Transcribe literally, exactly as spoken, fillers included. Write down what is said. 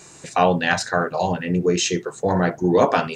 I followed NASCAR at all in any way, shape, or form. I grew up on the